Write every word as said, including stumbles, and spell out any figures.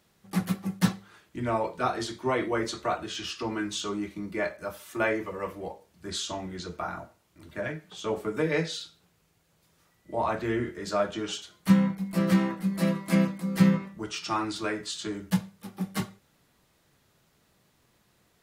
You know, that is a great way to practice your strumming so you can get the flavour of what this song is about. Okay, so for this, what I do is I just, which translates to